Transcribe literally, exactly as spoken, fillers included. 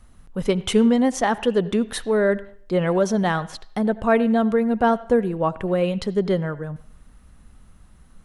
Within two minutes after the Duke's word, dinner was announced, and a party numbering about thirty walked away into the dinner room.